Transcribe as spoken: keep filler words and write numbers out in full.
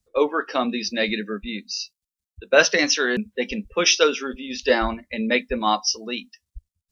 overcome these negative reviews? The best answer is they can push those reviews down and make them obsolete.